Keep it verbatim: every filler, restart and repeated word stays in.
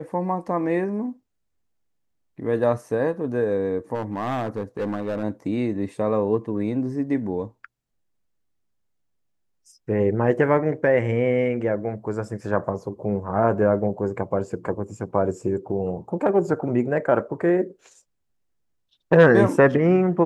formatar mesmo, que vai dar certo, de, formata, é mais garantido, instala outro Windows e de boa. Sei, mas teve algum perrengue, alguma coisa assim que você já passou com o hardware, alguma coisa que apareceu, que aconteceu parecido com, com o que aconteceu comigo, né, cara? Porque é, isso Meu, é bem um